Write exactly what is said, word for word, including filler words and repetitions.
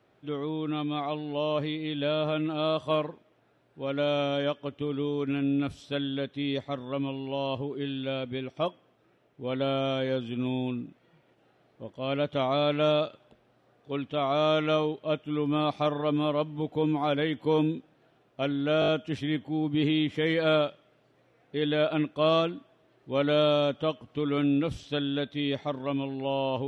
يدعون مع الله إلها آخر ولا يقتلون النفس التي حرم الله إلا بالحق ولا يزنون. وقال تعالى: قل تعالوا أتل ما حرم ربكم عليكم ألا تشركوا به شيئا، إلى أن قال: ولا تقتلوا النفس التي حرم الله